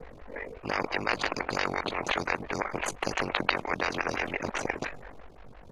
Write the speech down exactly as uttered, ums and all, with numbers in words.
Now imagine the guy walking through that door, starting to give orders when I have you outside.